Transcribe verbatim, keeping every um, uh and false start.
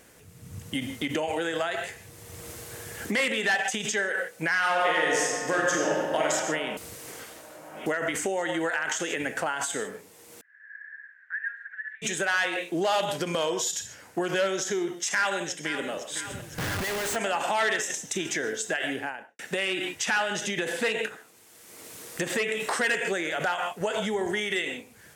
you, you don't really like. Maybe that teacher now is virtual on a screen, where before you were actually in the classroom. I know some of the teachers that I loved the most were those who challenged me the most. They were some of the hardest teachers that you had. They challenged you to think, to think critically about what you were reading,